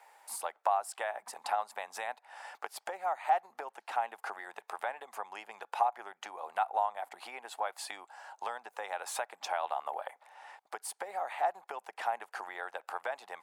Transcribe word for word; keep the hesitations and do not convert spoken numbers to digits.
like Boz Scaggs and Townes Van Zandt, but Spehar hadn't built the kind of career that prevented him from leaving the popular duo not long after he and his wife Sue learned that they had a second child on the way. But Spehar hadn't built the kind of career that prevented him